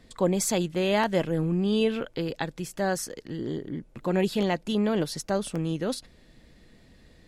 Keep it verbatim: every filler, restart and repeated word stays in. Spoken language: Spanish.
con esa idea de reunir eh, artistas eh, con origen latino en los Estados Unidos.